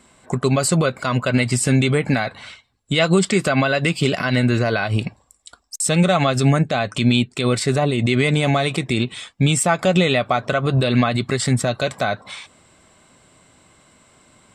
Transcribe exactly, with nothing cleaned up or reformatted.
कुटुंबासोबत काम करण्याची संधी भेटणार या गोष्टीचा मला देखील आनंद झाला आहे. संग्राम अजून म्हणतात की मी इतके वर्ष झाले देवयानी या मालिकेतील मी साकारलेल्या पात्राबद्दल माझी प्रशंसा करतात.